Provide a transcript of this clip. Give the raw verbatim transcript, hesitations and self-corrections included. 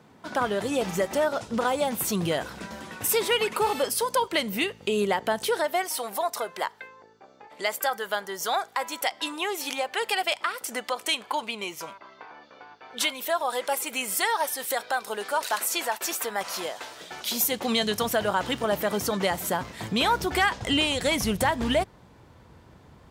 par le réalisateur Bryan Singer. Ses jolies courbes sont en pleine vue et la peinture révèle son ventre plat. La star de vingt-deux ans a dit à E! News il y a peu qu'elle avait hâte de porter une combinaison. Jennifer aurait passé des heures à se faire peindre le corps par six artistes maquilleurs. Qui sait combien de temps ça leur a pris pour la faire ressembler à ça? Mais en tout cas, les résultats nous laissent...